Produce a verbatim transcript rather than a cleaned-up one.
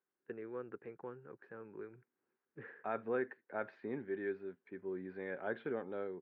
The new one, the pink one, Oak Sound Bloom. I've like I've seen videos of people using it. I actually don't know